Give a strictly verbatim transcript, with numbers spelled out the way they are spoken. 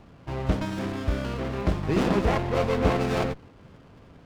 He was up for the running up.